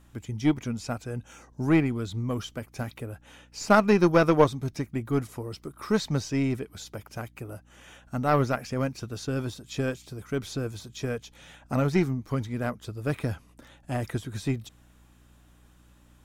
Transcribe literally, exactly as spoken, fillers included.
between Jupiter and Saturn really was most spectacular. Sadly, the weather wasn't particularly good for us, but Christmas Eve it was spectacular. And I was actually, I went to the service at church, to the crib service at church, and I was even pointing it out to the vicar, because uh, we could see